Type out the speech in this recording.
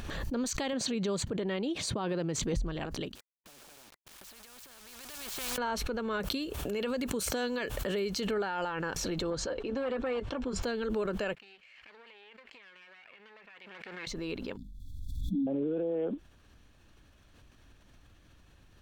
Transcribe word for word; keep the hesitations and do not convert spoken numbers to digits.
നമസ്കാരം, ശ്രീ ജോസ് പുറ്റനാനി. സ്വാഗതം S B S മലയാളത്തിലേക്ക്. ശ്രീ ജോസ്, വിവിധ വിഷയങ്ങൾ ആസ്പദമാക്കി നിരവധി പുസ്തകങ്ങൾ രചിച്ചിട്ടുള്ള ആളാണ് ശ്രീ ജോസ്. ഇതുവരെ ഇപ്പോൾ എത്ര പുസ്തകങ്ങൾ പുറത്തിറക്കി, അതുപോലെ ഏതൊക്കെയാണ് എന്നുള്ള കാര്യങ്ങളൊക്കെ ഒന്ന് വിശദീകരിക്കാം. ഇതുവരെ